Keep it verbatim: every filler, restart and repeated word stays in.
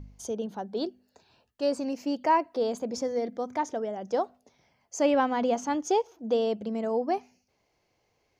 serie infantil, que significa que este episodio del podcast lo voy a dar yo. Soy Eva María Sánchez, de Primero V.